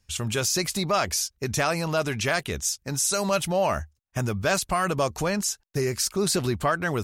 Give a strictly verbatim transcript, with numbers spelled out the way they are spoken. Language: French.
from just sixty bucks, Italian leather jackets, and so much more. And the best part about Quince, they exclusively partner with